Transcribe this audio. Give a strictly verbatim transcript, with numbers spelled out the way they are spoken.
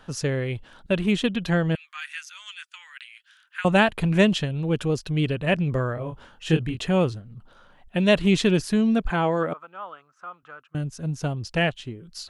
necessary that he should determine by his own authority how that convention, which was to meet at Edinburgh, should be chosen, and that he should assume the power of annulling some judgments and some statutes.